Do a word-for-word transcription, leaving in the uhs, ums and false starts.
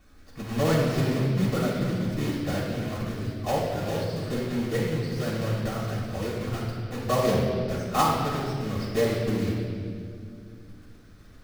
Zum neuen Sinn übernatürlichen Fähigkeiten konnte sich auch herauszufinden, welche zu seinem neuen Dasein geholfen hat und warum das Abenteuer nur schwerlich belegt.